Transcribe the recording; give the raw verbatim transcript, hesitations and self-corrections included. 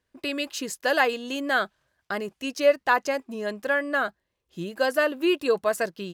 टीमीक शिस्त लायिल्ली ना आनी तिचेर ताचें नियंत्रण ना ही गजाल वीट येवपासारकी.